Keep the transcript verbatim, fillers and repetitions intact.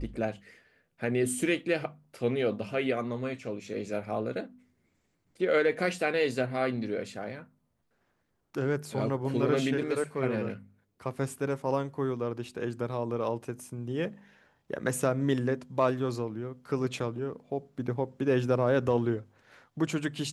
dikler. Hani sürekli tanıyor, daha iyi anlamaya çalışıyor ejderhaları. Ki öyle kaç tane ejderha indiriyor aşağıya. Evet, Ya sonra bunları kullanabildim mi şeylere süper yani. koyuyorlar. Kafeslere falan koyuyorlardı işte ejderhaları alt etsin diye. Ya mesela millet balyoz alıyor, kılıç alıyor. Hop bir de hop bir de ejderhaya dalıyor. Bu çocuk hiç